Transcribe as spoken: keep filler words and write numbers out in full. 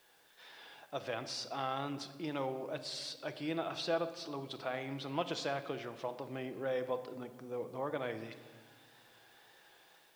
events. And you know, it's again, I've said it loads of times, and not just saying it because you're in front of me, Ray, but the, the, the organisation,